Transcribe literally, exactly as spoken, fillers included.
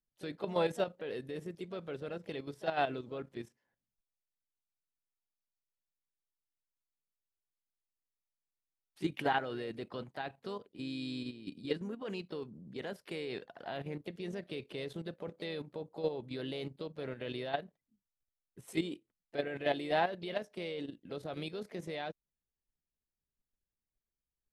Soy como esa, pe- de ese tipo de personas que le gusta los golpes. Sí, claro, de, de contacto y, y es muy bonito. Vieras que la gente piensa que, que es un deporte un poco violento, pero en realidad, sí, pero en realidad vieras que el- los amigos que se hacen